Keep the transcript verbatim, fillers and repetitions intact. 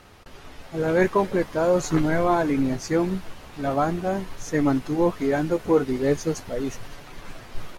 Al haber completado su nueva alineación, la banda se mantuvo girando por diversos países.